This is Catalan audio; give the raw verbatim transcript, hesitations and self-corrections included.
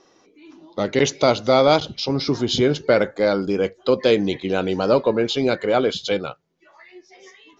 Aquestes dades són suficients perquè el director tècnic i l'animador comencin a crear l'escena.